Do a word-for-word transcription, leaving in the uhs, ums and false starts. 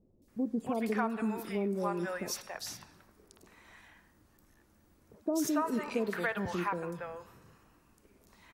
would become the movie One Million Steps. Something, Something incredible, incredible happened though.